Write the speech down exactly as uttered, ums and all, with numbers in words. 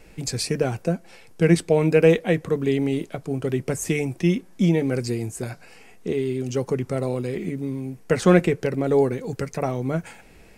si è data per rispondere ai problemi appunto dei pazienti in emergenza. È un gioco di parole, persone che per malore o per trauma